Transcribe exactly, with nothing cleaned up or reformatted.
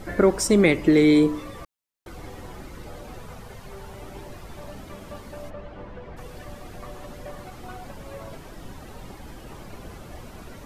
approximately,